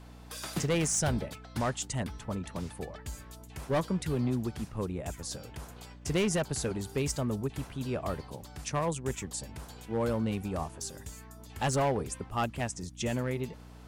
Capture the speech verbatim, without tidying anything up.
Today is Sunday, March tenth, twenty twenty-four. Welcome to a new Wikipedia episode. Today's episode is based on the Wikipedia article, Charles Richardson, Royal Navy Officer. As always, the podcast is generated